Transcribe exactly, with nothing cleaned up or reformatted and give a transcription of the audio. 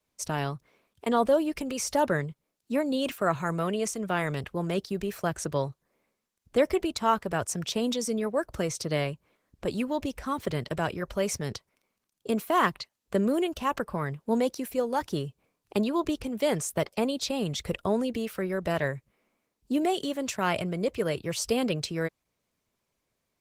style, and although you can be stubborn, your need for a harmonious environment will make you be flexible. There could be talk about some changes in your workplace today, but you will be confident about your placement. In fact, the moon in Capricorn will make you feel lucky, and you will be convinced that any change could only be for your better. You may even try and manipulate your standing to your